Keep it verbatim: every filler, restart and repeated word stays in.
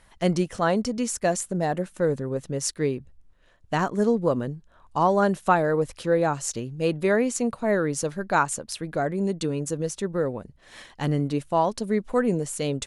and declined to discuss the matter further with Miss Greeb. That little woman, all on fire with curiosity, made various inquiries of her gossips regarding the doings of Mister Berwin, and in default of reporting the same to